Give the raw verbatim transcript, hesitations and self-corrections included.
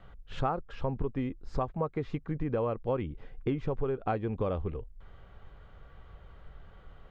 SAARC সম্প্রতি সাফমাকে স্বীকৃতি দেওয়ার পরই এই সফরের আয়োজন করা হলো।